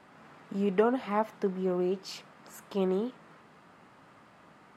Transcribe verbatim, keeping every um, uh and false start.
You don't have to be rich, Skinny.